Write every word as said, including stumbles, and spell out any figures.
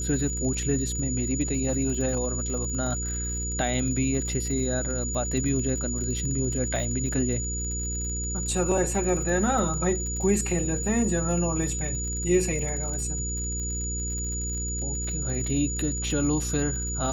दूसरे से पूछ ले जिसमें मेरी भी तैयारी हो जाए और मतलब अपना टाइम भी अच्छे से यार बातें भी हो जाए, कन्वर्सेशन भी हो जाए, टाइम भी निकल जाए। अच्छा तो ऐसा करते हैं ना भाई, क्विज खेल लेते हैं जनरल नॉलेज पे, ये सही रहेगा वैसे। ओके भाई ठीक है, चलो फिर हाँ